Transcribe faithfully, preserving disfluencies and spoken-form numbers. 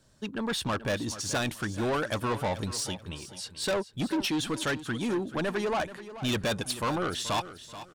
Sleep Number Smart Bed is designed for your ever-evolving sleep needs, so you can choose what's right for you whenever you like. Need a bed that's firmer or soft?